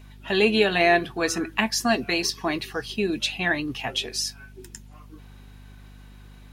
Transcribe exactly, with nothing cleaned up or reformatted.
Heligoland was an excellent base point for huge herring catches.